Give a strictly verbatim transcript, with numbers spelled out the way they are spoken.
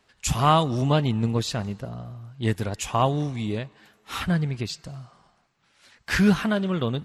좌우만 있는 것이 아니다. 얘들아, 좌우 위에 하나님이 계시다. 그 하나님을 너는